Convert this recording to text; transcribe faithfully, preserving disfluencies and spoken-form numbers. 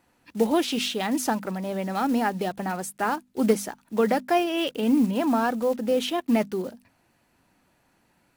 බොහෝ ශිෂ්‍යයන් සංක්‍රමණය වෙනවා මේ අධ්‍යාපන අවස්ථා උදෙසා. ගොඩක් අය ඒ එන්නේ මාර්ගෝපදේශයක් නැතුව.